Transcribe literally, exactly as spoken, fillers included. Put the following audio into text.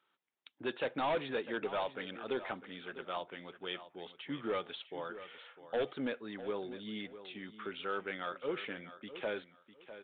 The technology that you're developing and other companies are developing with wave pools to grow the sport ultimately will lead to preserving our ocean, because